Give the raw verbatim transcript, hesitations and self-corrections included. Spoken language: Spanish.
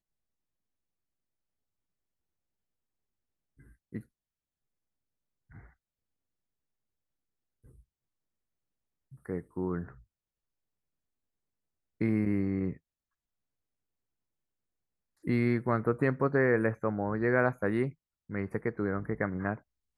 Y- Qué cool. ¿Y, y cuánto tiempo te les tomó llegar hasta allí? Me dice que tuvieron que caminar.